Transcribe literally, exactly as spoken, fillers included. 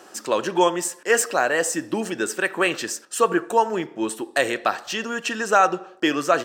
Cláudio Gomes esclarece dúvidas frequentes sobre como o imposto é repartido e utilizado pelos agentes